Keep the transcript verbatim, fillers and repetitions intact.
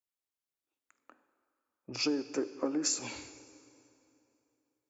джой ты алиса